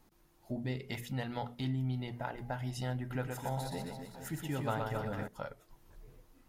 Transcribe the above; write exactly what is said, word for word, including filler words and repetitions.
Roubaix est finalement éliminé par les Parisiens du club français, futurs vainqueurs de l'épreuve.